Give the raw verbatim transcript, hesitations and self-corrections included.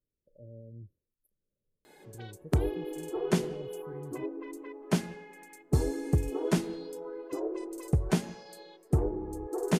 Эм... Блин, как это?